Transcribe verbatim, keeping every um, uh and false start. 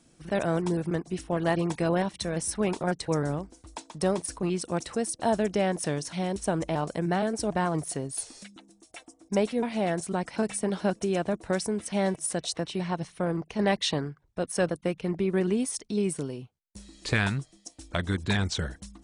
their own movement before letting go after a swing or twirl. Don't squeeze or twist other dancers' hands on elements or balances. Make your hands like hooks and hook the other person's hands such that you have a firm connection, but so that they can be released easily. ten. A good dancer